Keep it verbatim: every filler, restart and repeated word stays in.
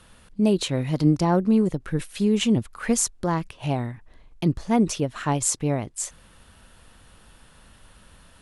Nature had endowed me with a profusion of crisp black hair and plenty of high spirits.